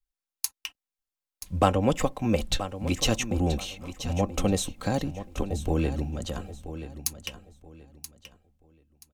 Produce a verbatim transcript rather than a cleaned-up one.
Bando mochwako mit gi chach burungi motone sukari to obole lum majan.